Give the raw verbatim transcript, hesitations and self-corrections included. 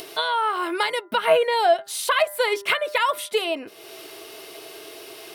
Oh, meine Beine! Scheiße, ich kann nicht aufstehen!